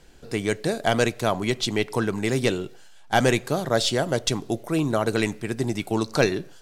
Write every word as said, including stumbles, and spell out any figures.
எட்ட அமெரிக்கா முயற்சி மேற்கொள்ளும் நிலையில் அமெரிக்கா, ரஷ்யா மற்றும் உக்ரைன் நாடுகளின் பிரதிநிதி குழுக்கள்